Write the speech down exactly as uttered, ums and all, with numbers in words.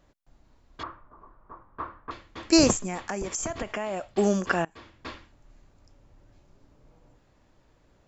песня а я вся такая умка